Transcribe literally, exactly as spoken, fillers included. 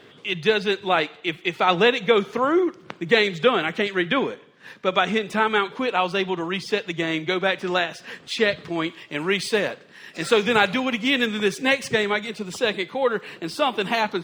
it doesn't like, if, if I let it go through, the game's done. I can't redo it. But by hitting timeout quit, I was able to reset the game, go back to the last checkpoint and reset. And so then I do it again. And then this next game, I get to the second quarter and something happens